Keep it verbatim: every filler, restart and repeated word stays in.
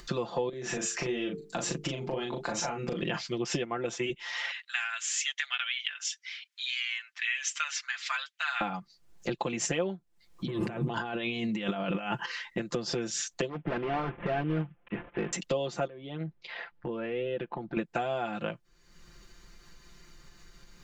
los hobbies es que hace tiempo vengo cazando, ya me gusta llamarlo así, las siete maravillas. Y entre estas me falta el Coliseo y el Taj Mahal en India, la verdad. Entonces tengo planeado este año, este, si todo sale bien, poder completar